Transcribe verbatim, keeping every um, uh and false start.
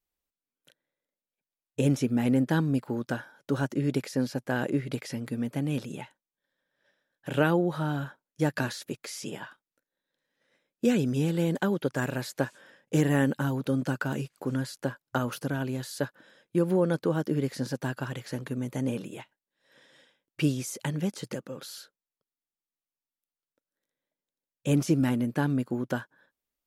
Ensimmäinen tammikuuta tuhatyhdeksänsataayhdeksänkymmentäneljä. Rauhaa ja kasviksia. Jäi mieleen autotarrasta erään auton takaikkunasta Australiassa jo vuonna tuhatyhdeksänsataakahdeksankymmentäneljä. Peas and vegetables. Ensimmäinen tammikuuta